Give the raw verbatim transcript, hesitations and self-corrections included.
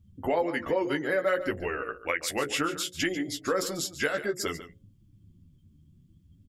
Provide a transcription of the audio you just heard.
Quality clothing and activewear like sweatshirts, jeans, dresses, jackets, and